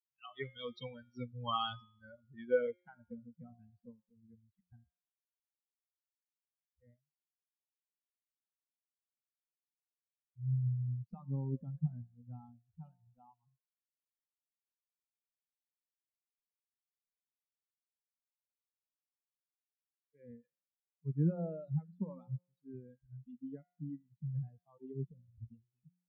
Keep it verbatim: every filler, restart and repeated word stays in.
然后又没有中文字幕啊什么的，我觉得看了可能会比较难受，所以就没去看。对，嗯，上周刚看了哪吒，你看了哪吒吗？对，我觉得还不错吧，就是可能比第一第一部甚至还稍微优秀一点点。